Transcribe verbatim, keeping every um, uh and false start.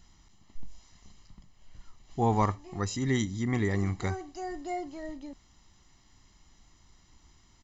повар василий емельяненко.